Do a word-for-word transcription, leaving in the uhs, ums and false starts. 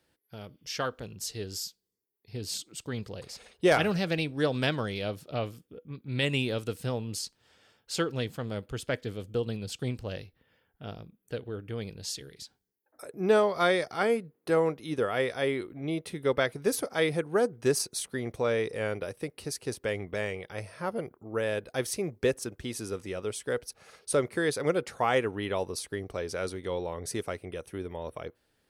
uh, sharpens his his screenplays. Yeah, I don't have any real memory of of many of the films, certainly from a perspective of building the screenplay um, that we're doing in this series. No, I I don't either. I, I need to go back. This I had read this screenplay, and I think Kiss Kiss Bang Bang. I haven't read. I've seen bits and pieces of the other scripts, so I'm curious. I'm going to try to read all the screenplays as we go along, see if I can get through them all. If I